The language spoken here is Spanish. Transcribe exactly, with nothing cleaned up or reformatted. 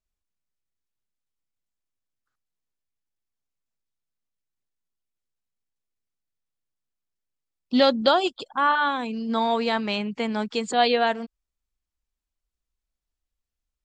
Los dos y... que- Ay, no, obviamente, no. ¿Quién se va a llevar un...